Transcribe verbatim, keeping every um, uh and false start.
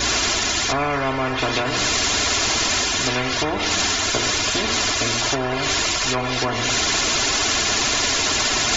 Ramanjandan, Menko, Menko, Yongguan.